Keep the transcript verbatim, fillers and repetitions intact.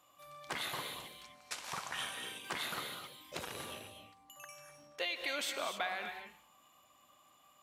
Thank you, Snowman.